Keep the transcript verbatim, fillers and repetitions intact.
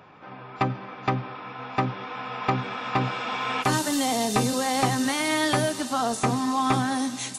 I've been everywhere, man, looking for someone